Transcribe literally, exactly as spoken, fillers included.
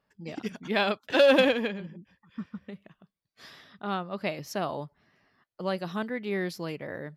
Yeah. yeah. Yep. yeah. Um, okay, so like a hundred years later,